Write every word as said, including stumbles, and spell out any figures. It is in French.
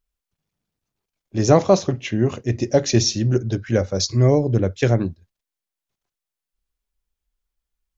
Les infrastructures étaient accessibles depuis la face nord de la pyramide.